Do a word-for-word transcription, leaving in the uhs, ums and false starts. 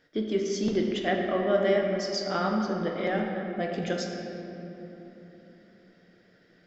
Did you see the chap over there with his arms in the air, like he just